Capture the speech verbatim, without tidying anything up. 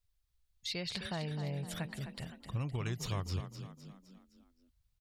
שיש לך עם יצחק ריטר? קודם כל, יצחק זה